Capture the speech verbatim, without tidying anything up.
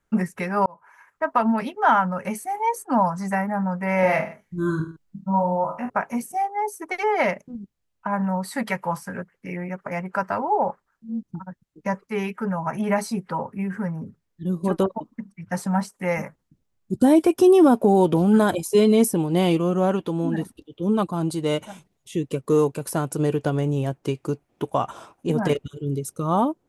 んですけど、やっぱもう今、あの、エスエヌエス の時代なので、うん。もう、やっぱ エスエヌエス で、あの、集客をするっていう、やっぱやり方をあやっていくのがいいらしいというふうに、なるほど。ちょっといたしまして、具体的には、こう、どんな エスエヌエス もね、いろいろあると思うんですけど、どんな感じではい。集客、お客さん集めるためにやっていくとか、予はい。定があるんですか？